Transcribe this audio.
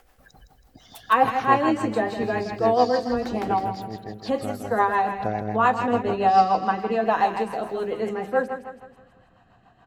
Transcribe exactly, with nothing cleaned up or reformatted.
I highly suggest you guys go over to my channel, hit subscribe, watch my video. My video that I just uploaded is my first